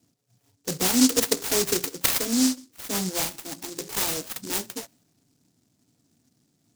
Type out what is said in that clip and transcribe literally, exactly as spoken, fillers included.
The band is the project of singer, songwriter and guitarist Michael